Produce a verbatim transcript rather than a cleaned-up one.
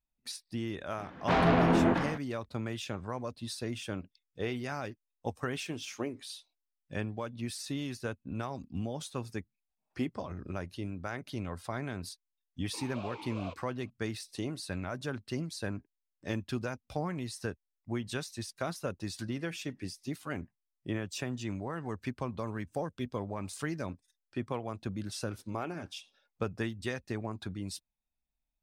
the uh, automation, heavy automation, robotization, A I, operation shrinks. And what you see is that now most of the people, like in banking or finance, you see them working in project-based teams and agile teams. And, and to that point is that we just discussed that this leadership is different in a changing world where people don't report, people want freedom, people want to be self-managed, but they yet they want to be inspired.